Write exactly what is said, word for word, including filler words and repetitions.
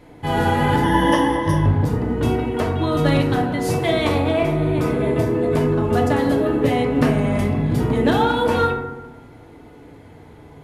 Will they understand how much I love that man? You know.